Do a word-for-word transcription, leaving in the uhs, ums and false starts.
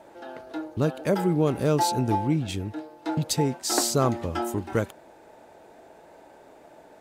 Like everyone else in the region, he takes Sampa for breakfast.